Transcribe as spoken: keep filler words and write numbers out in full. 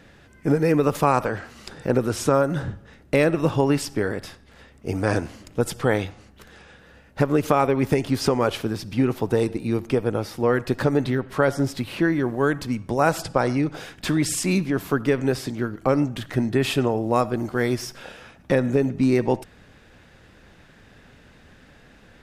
In the name of the Father, and of the Son, and of the Holy Spirit, amen. Let's pray. Heavenly Father, we thank you so much for this beautiful day that you have given us, Lord, to come into your presence, to hear your word, to be blessed by you, to receive your forgiveness and your unconditional love and grace, and then be able to